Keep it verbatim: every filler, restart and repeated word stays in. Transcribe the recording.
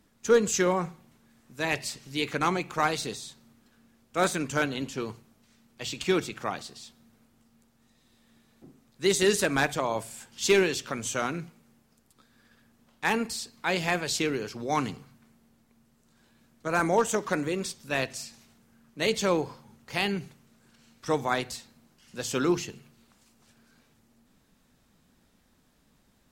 to ensure that the economic crisis doesn't turn into a security crisis. This is a matter of serious concern, and I have a serious warning. But I'm also convinced that NATO can provide the solution.